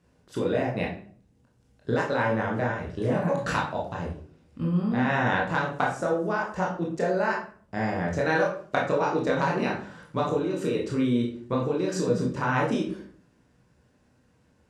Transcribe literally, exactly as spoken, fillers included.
ส่วนแรกเนี่ยละลายน้ำได้แล้วก็ขับออกไปอ่าทางปัสสาวะทางอุจจาระอ่าฉะนั้นแล้วปัสสาวะอุจจาระเนี่ยบางคนเรียกเฟสสามบางคนเรียกส่วนสุดท้ายที่